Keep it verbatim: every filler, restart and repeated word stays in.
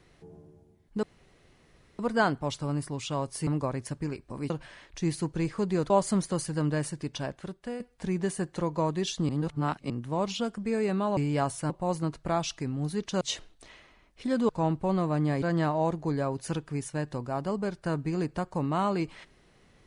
Dobar dan, poštovani slušaoci. Gorica Pilipović, čiji su prihodi od osamsto sedamdeset četvrte tridesettrogodišnji na Dvoržak bio je malo i jasan poznat praški muzičar. Hiljadu komponovanja i igranja orgulja u crkvi Svetog Adalberta bili tako mali